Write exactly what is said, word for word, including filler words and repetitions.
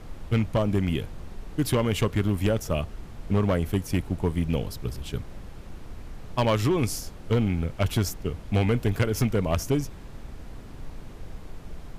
în pandemie. Câți oameni și-au pierdut viața în urma infecției cu covid nouăsprezece. Am ajuns în acest moment în care suntem astăzi